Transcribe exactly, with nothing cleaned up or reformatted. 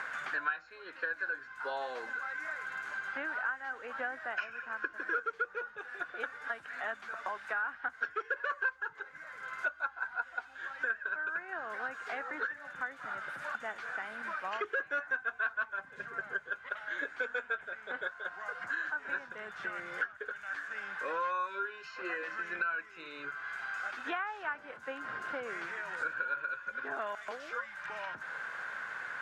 Am I seeing your character looks bald? Dude, I know, it does that every time. It's like a bald guy. For real, like every single person is that same bald. I'm being dead serious. Holy shit, she's in our team. Yay, I get beef too. No.